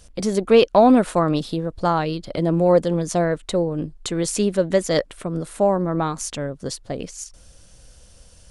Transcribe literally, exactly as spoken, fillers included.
"It is a great honour for me," he replied, in a more than reserved tone, "to receive a visit from the former master of this place."